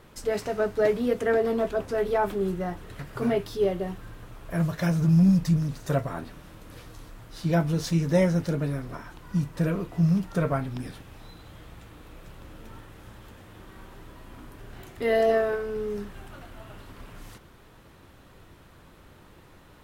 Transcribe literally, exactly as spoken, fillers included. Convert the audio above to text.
Desta papelaria, trabalhando na Papelaria Avenida, como é que era? Era uma casa de muito e muito trabalho. Chegámos a sair dez a trabalhar lá, e tra com muito trabalho mesmo. Um...